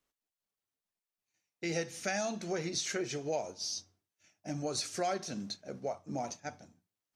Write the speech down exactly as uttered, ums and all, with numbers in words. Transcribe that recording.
He had found where his treasure was, and was frightened at what might happen.